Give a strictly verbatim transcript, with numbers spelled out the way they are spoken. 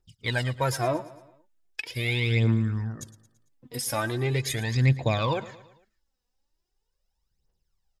el año pasado que mm, estaban en elecciones en Ecuador